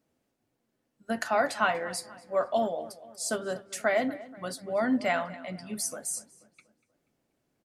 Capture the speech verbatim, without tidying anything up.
The car tires were old, so the tread was worn down and useless.